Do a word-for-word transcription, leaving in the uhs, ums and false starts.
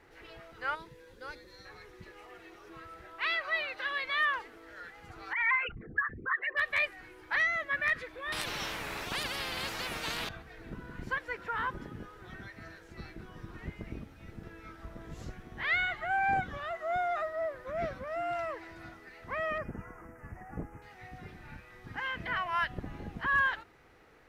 No, no. Hey, what are you doing now? Hey, stop fucking my face! Oh, my magic wand! Something dropped.